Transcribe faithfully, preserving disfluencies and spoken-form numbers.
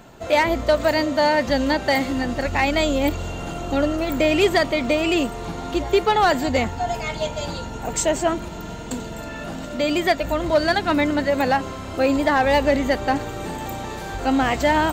ते आहेत तोपर्यंत जन्नत आहे, नंतर काही नाही आहे. म्हणून मी डेली जाते, डेली किती पण वाजू दे, अक्षरशः डेली जाते. कोण बोललं ना कमेंटमध्ये मला, वहिनी दहा वेळा घरी जाता, का माझ्या